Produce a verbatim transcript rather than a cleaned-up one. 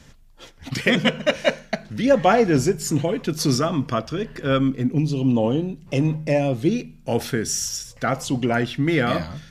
Denn wir beide sitzen heute zusammen, Patrick, ähm, in unserem neuen N R W-Office. Dazu gleich mehr. Ja.